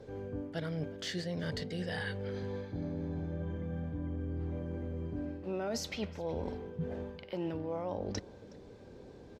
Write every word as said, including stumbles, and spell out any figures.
But I'm choosing not to do that. Most people in the world